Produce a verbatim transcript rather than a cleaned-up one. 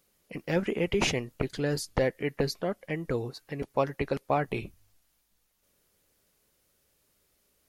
In every edition declares that it does not endorse any political party.